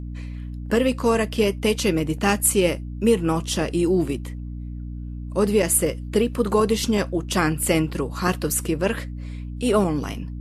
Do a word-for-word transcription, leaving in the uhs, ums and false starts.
Prvi korak je tečaj meditacije, mirnoća i uvid. Odvija se tri put godišnje u Chan centru Hartovski vrh i online.